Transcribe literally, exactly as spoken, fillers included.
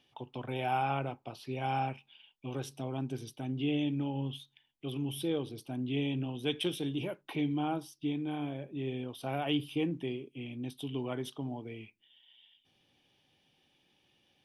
cotorrear, a pasear, los restaurantes están llenos, los museos están llenos. De hecho, es el día que más llena, eh, o sea, hay gente en estos lugares como de